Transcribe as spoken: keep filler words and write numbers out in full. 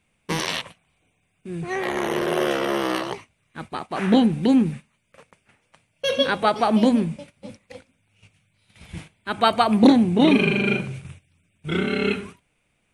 Hmm. Apa-apa bum bum. Apa-apa bum. Apa-apa bum bum.